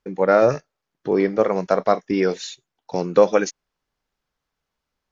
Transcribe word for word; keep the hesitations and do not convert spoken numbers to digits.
temporada, pudiendo remontar partidos con dos goles